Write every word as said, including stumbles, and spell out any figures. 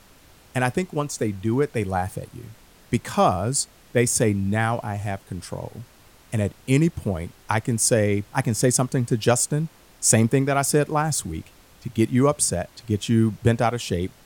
And I think once they do it, they laugh at you because they say, now I have control. And at any point I can say, I can say something to Justin, same thing that I said last week, to get you upset, to get you bent out of shape,